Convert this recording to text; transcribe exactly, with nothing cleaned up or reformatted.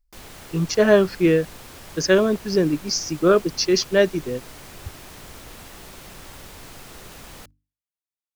این چه حرفیه؟ پسر من تو زندگیش سیگار به چشم ندیده.